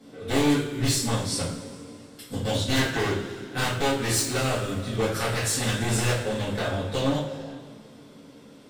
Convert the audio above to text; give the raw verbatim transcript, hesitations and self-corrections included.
de Westminster. On pense bien qu'un peuple esclave qui doit traverser un désert pendant quarante ans